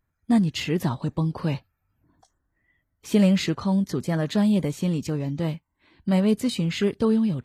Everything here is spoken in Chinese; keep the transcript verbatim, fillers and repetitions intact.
那你迟早会崩溃。心灵时空组建了专业的心理救援队，每位咨询师都拥有